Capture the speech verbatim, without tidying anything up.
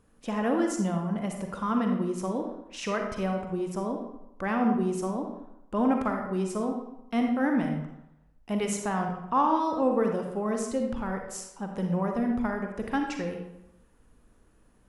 Caddo is known as the common weasel, short-tailed weasel, brown weasel, Bonaparte weasel, and ermine, and is found all over the forested parts of the northern part of the country.